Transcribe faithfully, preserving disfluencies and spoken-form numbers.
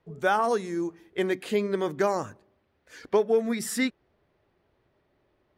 value in the kingdom of God. But when we seek